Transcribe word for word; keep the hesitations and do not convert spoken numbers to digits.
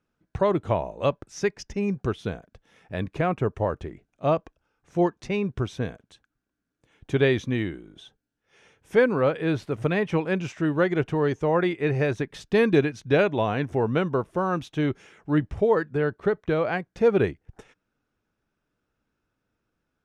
Protocol up sixteen percent and Counterparty up fourteen percent. Today's news. FINRA is the Financial Industry Regulatory Authority. It has extended its deadline for member firms to report their crypto activity.